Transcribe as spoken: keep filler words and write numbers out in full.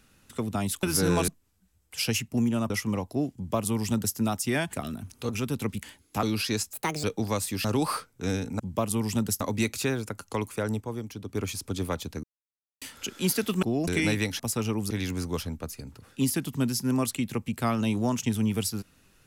w Gdańsku. W sześć i pół miliona w zeszłym roku. Bardzo różne destynacje. Także te tropiki. To już jest tak, że u was już ruch yy, na bardzo różne destynacje. Na obiekcie, że tak kolokwialnie powiem, czy dopiero się spodziewacie tego? Czy Instytut Medycyny największych pasażerów z liczby zgłoszeń pacjentów. Instytut Medycyny Morskiej i Tropikalnej łącznie z Uniwersytetem